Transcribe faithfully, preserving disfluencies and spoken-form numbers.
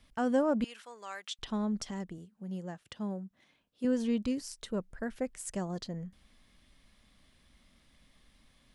Although a beautiful large Tom Tabby when he left home, he was reduced to a perfect skeleton.